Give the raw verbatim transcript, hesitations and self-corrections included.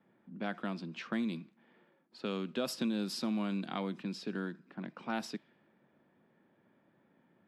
backgrounds in training. So Dustin is someone I would consider kind of classic